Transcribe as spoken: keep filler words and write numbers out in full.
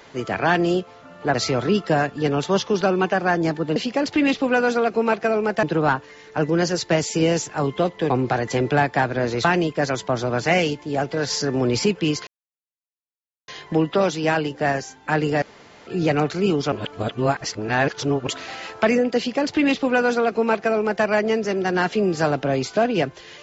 Mediterrani, la vegetació rica, i en els boscos del Matarranya podem identificar els primers pobladors de la comarca del Matarranya, trobar algunes espècies autòctones, com per exemple cabres hispàniques als ports de Beseit i altres municipis, voltors i àligues, àligues i en els rius, núvols. Per identificar els primers pobladors de la comarca del Matarranya ens hem d'anar fins a la prehistòria.